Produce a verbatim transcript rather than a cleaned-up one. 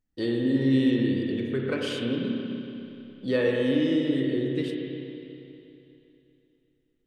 Ele, ele foi para a China e aí ele testou.